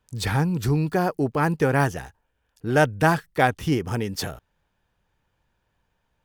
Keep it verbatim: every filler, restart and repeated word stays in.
झाङझुङका उपान्त्य राजा लद्दाखका थिए भनिन्छ।